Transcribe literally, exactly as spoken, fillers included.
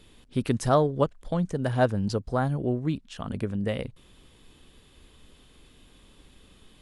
He can tell what point in the heavens a planet will reach on a given day.